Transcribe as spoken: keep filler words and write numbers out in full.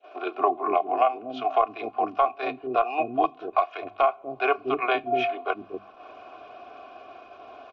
de droguri la volan sunt foarte importante, dar nu pot afecta drepturile și libertățile.